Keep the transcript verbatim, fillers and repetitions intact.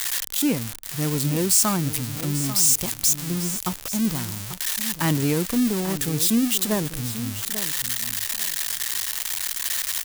Here there was no sign of him, only steps leading up and down, and the open door to a huge development.